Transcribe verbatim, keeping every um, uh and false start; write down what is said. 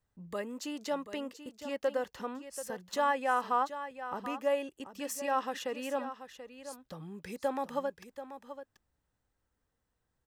Bungee jumping इत्येतदर्थं सज्जायाः Abigail इत्यस्याः शरीरं स्तम्भितम् अभवत्।